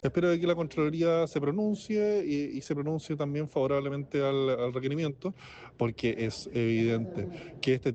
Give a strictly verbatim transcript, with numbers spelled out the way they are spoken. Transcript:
Espero de que la Contraloría se pronuncie y, y se pronuncie también favorablemente al, al requerimiento, porque es evidente que este